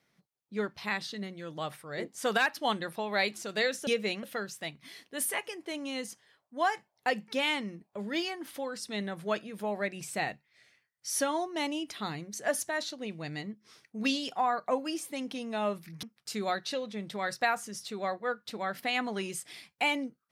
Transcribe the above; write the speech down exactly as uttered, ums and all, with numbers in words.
your passion and your love for it. So that's wonderful, right? So there's the giving, the first thing. The second thing is what, again, reinforcement of what you've already said. So many times, especially women, we are always thinking of to our children, to our spouses, to our work, to our families, and